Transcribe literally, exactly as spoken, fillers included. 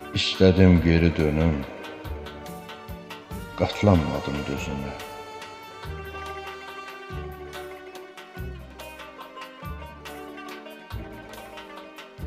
İstədim geri dönüm, qatlanmadım dözümə.